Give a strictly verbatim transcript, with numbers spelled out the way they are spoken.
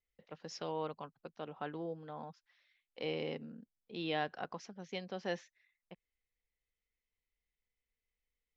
el profesor o con respecto a los alumnos, em, y a, a cosas así. Entonces,